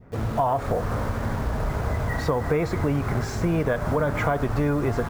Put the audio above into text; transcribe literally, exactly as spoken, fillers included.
awful. So basically you can see that what I've tried to do is